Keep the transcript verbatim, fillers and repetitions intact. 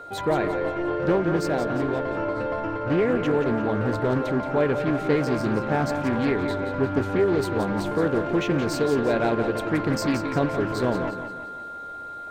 Subscribe. Don't miss out new uploads. The Air Jordan one has gone through quite a few phases in the past few years, with the Fearless ones further pushing the silhouette out of its preconceived comfort zone.